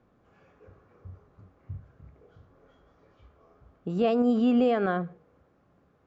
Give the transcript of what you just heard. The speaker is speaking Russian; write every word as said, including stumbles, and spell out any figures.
я не елена